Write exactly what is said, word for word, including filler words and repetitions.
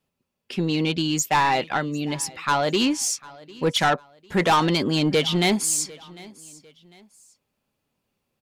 communities that are municipalities, which are predominantly indigenous,